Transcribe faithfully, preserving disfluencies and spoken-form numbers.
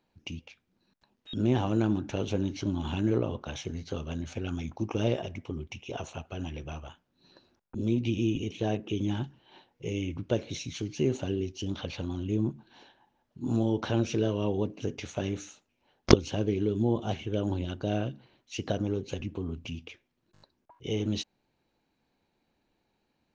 di. Mme ha hona motho a tshwanetseng ho hanelwa ho ka sebetsa hobane fela maikutlo a hae a dipolotiki a fapana le ba bang. Mme di e tla kenya dipatlisiso tse falletseng kgahlanong le mo councillor wa Ward thirty-five Botshabelo moo a hirang ho ya ka sekamelo tsa dipolotiki.